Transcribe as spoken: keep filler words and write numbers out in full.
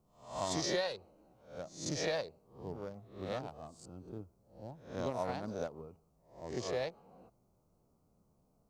Suchet. Yeah. Suchet. Oh, yeah. Yeah. Yeah. I'll remember that word. Suchet.